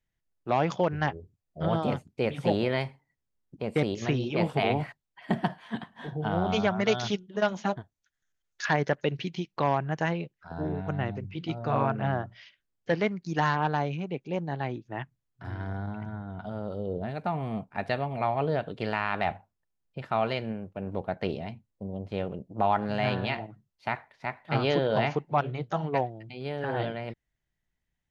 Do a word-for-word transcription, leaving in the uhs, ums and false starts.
ร้อยคนโอ้โหน่ะโอ้เออเจ็ดเจ็ดมีหกสีเลยเจ็ดสีมันเจ็ดสีมีเจ็โอ้โหดแสง โอ้โห อ๋นี่ยังไม่ได้อคิดเรื่องสักใครจะเป็นพิธีกรนะจะให้อ่ครูคนไหนาเป็นพิเอธีกรอ่าอจะเล่นกีฬาอะไรให้เด็กเล่นอะไรอีกนะอือ่ามเออเอองั้นก็ต้องอาจจะต้องเราก็เลือกกีฬาแบบที่เขาเล่นเป็นปกติไหมคุณคุณเชลเป็นบอลอะไรอ่อย่างเงี้ยาชักชักเขอ่าย่อฟุตบอไหมลฟุตบอลนี่ต้องลชักงเขย่อใช่อะไร